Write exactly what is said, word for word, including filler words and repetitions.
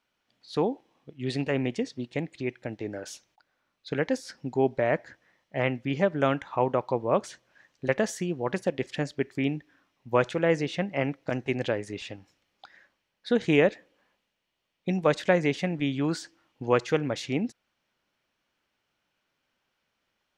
So using the images we can create containers. So let us go back, and we have learned how Docker works. Let us see what is the difference between virtualization and containerization. So here in virtualization we use virtual machines.